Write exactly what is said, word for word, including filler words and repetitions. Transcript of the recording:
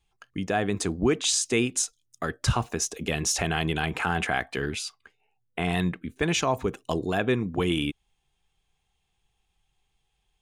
We dive into which states are toughest against ten ninety-nine contractors. And we finish off with eleven ways